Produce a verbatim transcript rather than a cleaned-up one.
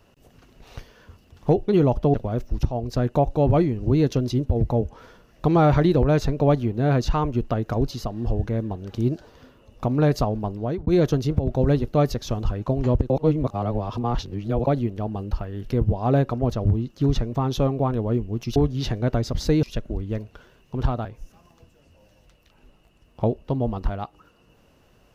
好，跟住落到或者副創制各個委員會嘅進展報告。咁啊喺呢度呢，請各位議員呢係參閱第九至十五號嘅文件。咁呢就民委會嘅進展報告呢，亦都喺席上提供咗俾各位議員啦。話係嘛，有委員有問題嘅話呢，咁我就會邀請翻相關嘅委員會主席。議程嘅第十四主席回應。咁睇下第，好，都冇問題啦。